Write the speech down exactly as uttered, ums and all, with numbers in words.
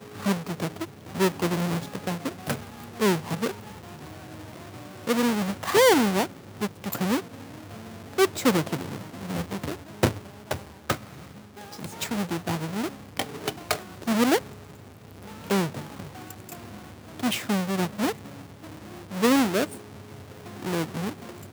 হাড্ডিটাকে বের করে নিয়ে আসতে পারবে এইভাবে। এবং মাথায় আমরা একটুখানি পুচ্ছ রেখে দেবো। এটাকে ছুরি দিয়ে পারবে কি হলো, এই কি সুন্দর আপনার বোনলেস লেগ মিট